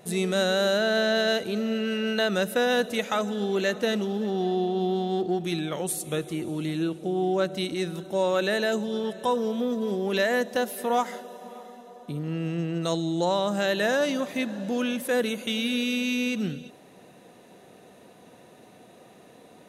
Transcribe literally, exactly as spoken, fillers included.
ما إن مفاتحه لتنوء بالعصبة أولي القوة إذ قال له قومه لا تفرح إن الله لا يحب الفرحين